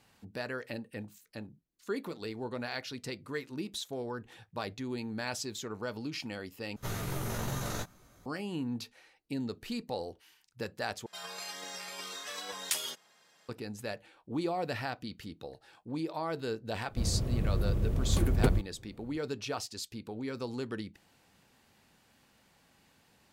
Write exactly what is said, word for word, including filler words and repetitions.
better, and and and frequently we're going to actually take great leaps forward by doing massive sort of revolutionary things. Ingrained in the people that that's what that we are the happy people. We are the the happy, you know, the, the pursuit of happiness people. We are the justice people. We are the liberty people.